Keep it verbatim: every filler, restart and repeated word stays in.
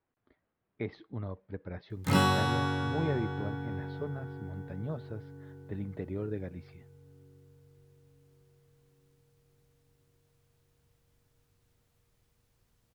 Es una preparación culinaria muy habitual en las zonas montañosas del interior de Galicia.